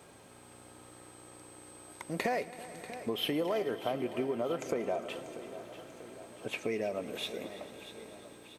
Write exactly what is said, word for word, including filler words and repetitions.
Okay, we'll see you later. Time to do another fade out. Let's fade out on this thing.